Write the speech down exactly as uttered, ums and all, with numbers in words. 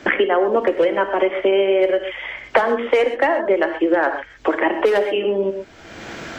página uno que pueden aparecer tan cerca de la ciudad, por darte así un